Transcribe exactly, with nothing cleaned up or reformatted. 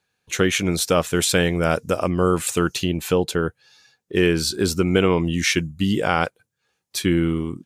filtration and stuff, they're saying that the a MERV thirteen filter is is the minimum you should be at to